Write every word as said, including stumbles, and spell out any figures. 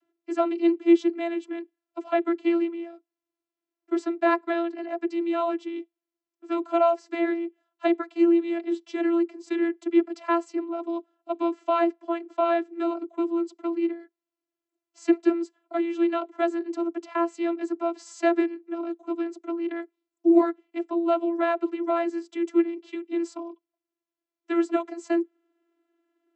is on the inpatient management of hyperkalemia. For some background and epidemiology, though cutoffs vary, hyperkalemia is generally considered to be a potassium level above five point five milliequivalents per liter. Symptoms are usually not present until the potassium is above seven milliequivalents per liter, or if the level rapidly rises due to an acute insult. There is no consent